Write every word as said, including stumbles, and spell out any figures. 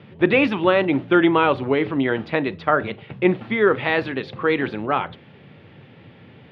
The days of landing thirty miles away from your intended target in fear of hazardous craters and rocks